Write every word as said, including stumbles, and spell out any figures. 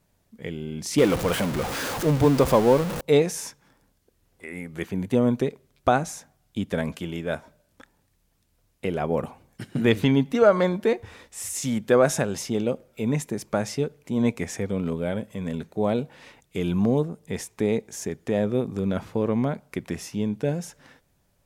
el cielo, por ejemplo. Un punto a favor es eh, definitivamente paz y tranquilidad. Elaboro. Definitivamente, si te vas al cielo, en este espacio tiene que ser un lugar en el cual el mood esté seteado de una forma que te sientas